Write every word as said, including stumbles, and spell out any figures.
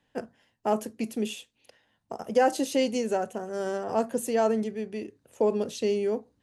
Heh, artık bitmiş. A- Gerçi şey değil zaten. e, Arkası yarın gibi bir forma şeyi yok.